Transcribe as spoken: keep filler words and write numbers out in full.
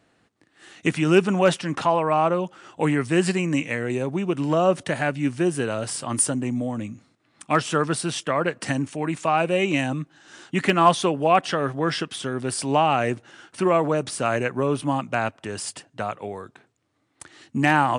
If you live in Western Colorado or you're visiting the area, we would love to have you visit us on Sunday morning. Our services start at ten forty-five a.m. You can also watch our worship service live through our website at rosemont baptist dot org. Now,